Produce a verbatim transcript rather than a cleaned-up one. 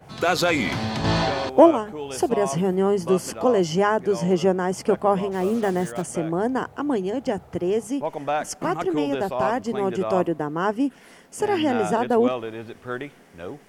Itajaí. Olá! Sobre as reuniões dos colegiados regionais que ocorrem ainda nesta semana, amanhã, dia treze, às quatro e meia da tarde, no auditório da MAVI, será realizada a